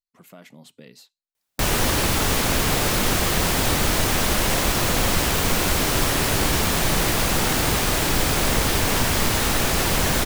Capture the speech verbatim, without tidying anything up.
professional space.